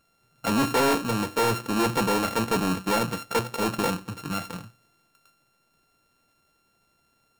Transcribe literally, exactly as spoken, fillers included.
Allí fue donde fue descubierto por un agente de identidad de Scott Oakland International.